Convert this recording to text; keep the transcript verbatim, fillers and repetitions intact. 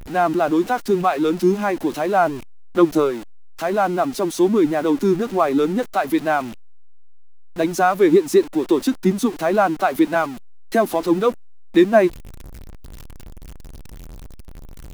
Nam là đối tác thương mại lớn thứ hai của Thái Lan, đồng thời, Thái Lan nằm trong số mười nhà đầu tư nước ngoài lớn nhất tại Việt Nam. Đánh giá về hiện diện của tổ chức tín dụng Thái Lan tại Việt Nam, theo Phó Thống đốc, đến nay